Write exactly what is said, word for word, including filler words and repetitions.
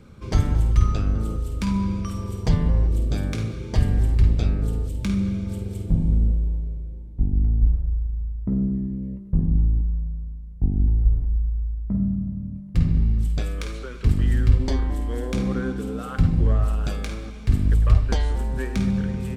Sento più il rumore dell'acqua che batte sui vetri.